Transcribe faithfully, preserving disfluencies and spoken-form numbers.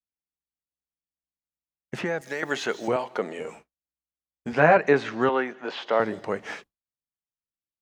if you have neighbors that welcome you, that is really the starting point.